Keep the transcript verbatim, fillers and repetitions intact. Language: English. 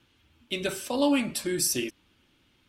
In the following two seasons,